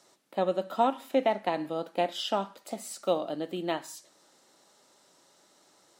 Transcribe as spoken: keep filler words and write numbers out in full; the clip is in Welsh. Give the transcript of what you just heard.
Cafodd y corff ei ddarganfod ger siop Tesco yn y dinas.